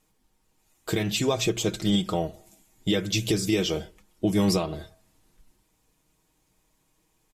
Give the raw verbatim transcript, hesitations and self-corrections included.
"Kręciła się przed kliniką, jak dzikie zwierzę, uwiązane."